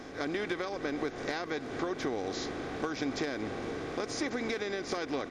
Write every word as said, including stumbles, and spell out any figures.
a new development with Avid Pro Tools version ten. Let's see if we can get an inside look.